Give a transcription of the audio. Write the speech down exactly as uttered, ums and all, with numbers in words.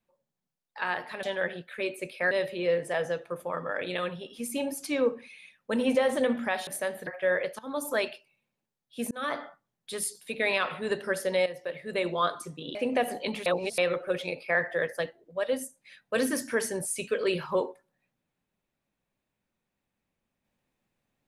uh, kind of, or he creates a character he is as a performer, you know, and he, he seems to, when he does an impression of sense of character, it's almost like he's not just figuring out who the person is, but who they want to be. I think that's an interesting way of approaching a character. It's like, what is, what does this person secretly hope